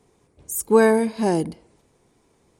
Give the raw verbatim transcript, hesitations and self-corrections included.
Square head.